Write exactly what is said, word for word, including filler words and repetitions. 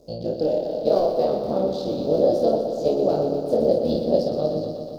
就对了，要非常 punchy。我那时候监完，我真的立刻想到就是